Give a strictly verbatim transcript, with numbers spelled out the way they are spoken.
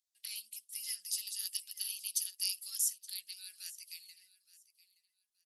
Time कितनी जल्दी चले जाता है पता ही नहीं चलता है गॉसिप करने में और बातें करने में।